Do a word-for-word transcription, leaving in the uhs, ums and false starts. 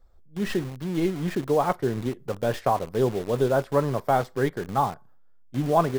you should be you should go after and get the best shot available, whether that's running a fast break or not. You want to